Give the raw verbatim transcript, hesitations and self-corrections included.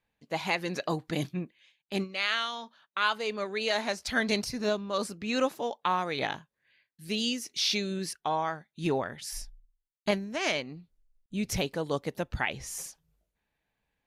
the heavens open. And now Ave Maria has turned into the most beautiful aria. These shoes are yours. And then you take a look at the price.